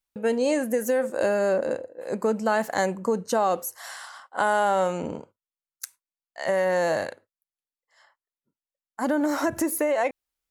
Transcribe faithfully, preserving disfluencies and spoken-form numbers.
Lebanese deserve a, a good life and good jobs. Um, uh, I don't know what to say. I